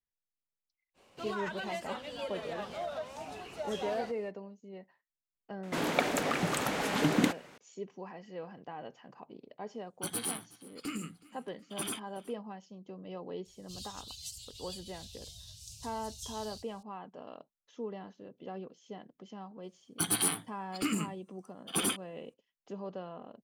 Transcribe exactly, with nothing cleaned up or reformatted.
几乎不太高，我觉得，我觉得这个东西，嗯，棋谱还是有很大的参考意义，而且国际象棋它本身它的变化性就没有围棋那么大嘛，我我是这样觉得，它它的变化的数量是比较有限的，不像围棋，它差一步可能就会之后的